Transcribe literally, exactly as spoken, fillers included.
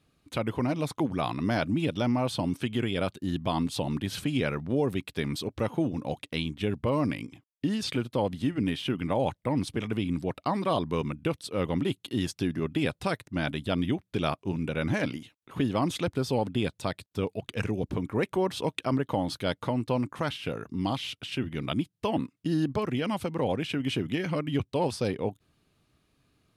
Traditionella skolan med medlemmar som figurerat i band som Dysphere, War Victims, Operation och Anger Burning. I slutet av juni tjugoarton spelade vi in vårt andra album Dödsögonblick i Studio D-takt med Janne Jottila under en helg. Skivan släpptes av D-takt och Råpunk Records och amerikanska Compton Crasher mars tjugonitton. I början av februari tjugohundratjugo hörde Jutta av sig och